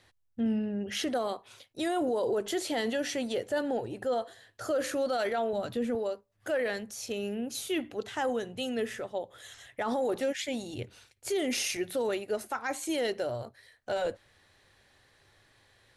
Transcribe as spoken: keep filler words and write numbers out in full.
嗯，是的，因为我我之前就是也在某一个特殊的让我就是我个人情绪不太稳定的时候，然后我就是以进食作为一个发泄的